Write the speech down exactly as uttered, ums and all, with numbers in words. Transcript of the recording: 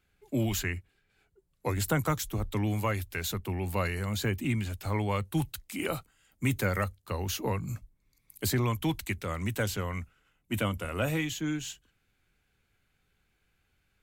uusi, oikeastaan kaksituhattaluvun vaihteessa tullut vaihe on se, että ihmiset haluaa tutkia, mitä rakkaus on. Ja silloin tutkitaan, mitä se on, mitä on tämä läheisyys,